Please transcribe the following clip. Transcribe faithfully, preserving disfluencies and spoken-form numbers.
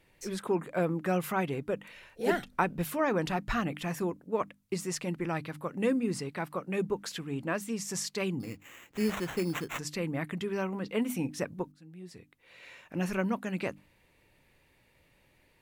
It was called um, Girl Friday. But yeah. I, before I went, I panicked. I thought, what is this going to be like? I've got no music. I've got no books to read. And as these sustain me, these are the things that sustain me. I can do without almost anything except books and music. And I thought, I'm not going to get